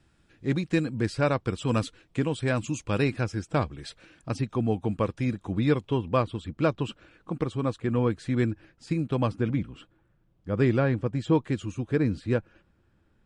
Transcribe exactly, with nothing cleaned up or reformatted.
Eviten besar a personas que no sean sus parejas estables, así como compartir cubiertos, vasos y platos con personas que no exhiben síntomas del virus. Gadela enfatizó que su sugerencia